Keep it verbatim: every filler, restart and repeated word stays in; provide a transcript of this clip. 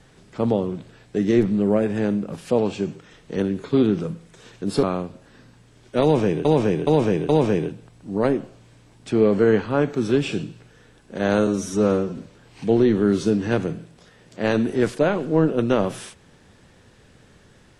Come on. They gave them the right hand of fellowship and included them. And so uh, elevated, elevated, elevated, elevated, right to a very high position as uh, believers in heaven. And if that weren't enough,